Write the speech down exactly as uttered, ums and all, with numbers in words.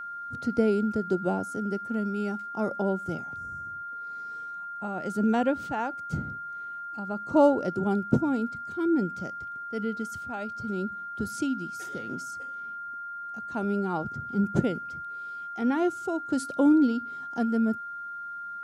today in the Donbass and the Crimea are all there. Uh, as a matter of fact, Avakov at one point commented that it is frightening to see these things uh, coming out in print. And I focused only on the